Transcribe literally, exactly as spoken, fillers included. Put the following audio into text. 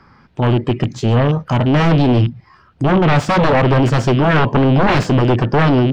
politik kecil karena gini, gue merasa di organisasi gue walaupun gue sebagai ketuanya